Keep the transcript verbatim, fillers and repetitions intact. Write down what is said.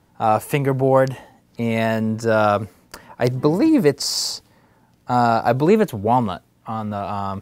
uh, fingerboard, and uh, I believe it's uh, I believe it's walnut on the um,